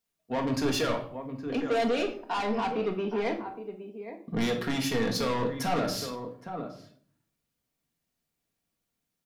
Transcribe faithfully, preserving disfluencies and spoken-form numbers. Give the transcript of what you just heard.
Welcome to the show. Welcome to the Thanks, show. Thanks, Andy. I'm happy to be here. I'm happy to be here. We appreciate it. So tell us. So tell us.